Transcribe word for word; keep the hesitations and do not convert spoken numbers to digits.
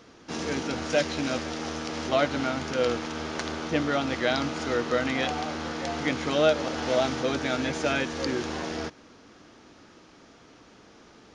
There's a section of large amount of timber on the ground, so we're burning it to control it while I'm hosing on this side to